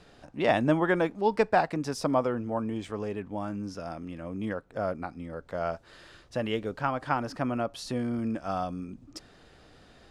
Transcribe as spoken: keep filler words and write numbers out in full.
Yeah, and then we're gonna we'll get back into some other more news related ones. Um, you know, New York, uh, not New York, uh, San Diego Comic Con is coming up soon. Um,